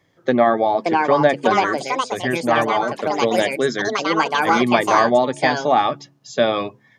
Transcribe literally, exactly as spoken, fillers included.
the narwhal to frillneck lizard. So here's narwhal to frillneck lizard. I need my narwhal to cancel out. So